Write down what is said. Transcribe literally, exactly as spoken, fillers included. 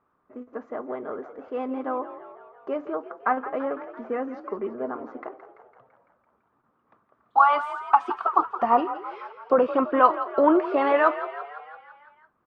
artista sea bueno de este género? ¿Qué es lo, algo, hay algo que quisieras descubrir de la música? Pues así como tal, por ejemplo, un género